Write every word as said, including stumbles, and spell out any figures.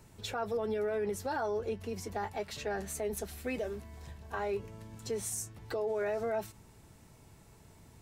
Travel on your own as well, it gives you that extra sense of freedom. I just go wherever I